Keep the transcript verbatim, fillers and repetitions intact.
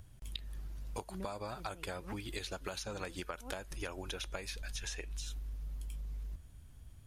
Ocupava el que avui és la plaça de la Llibertat i alguns espais adjacents.